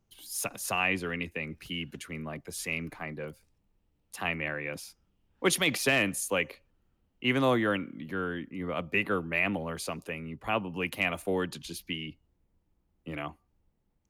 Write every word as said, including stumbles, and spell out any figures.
size or anything pee between like the same kind of time areas, which makes sense. Like, even though you're you're you're a bigger mammal or something, you probably can't afford to just be, you know,